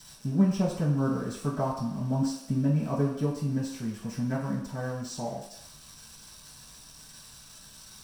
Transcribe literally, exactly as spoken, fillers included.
The Winchester murder is forgotten amongst the many other guilty mysteries which were never entirely solved.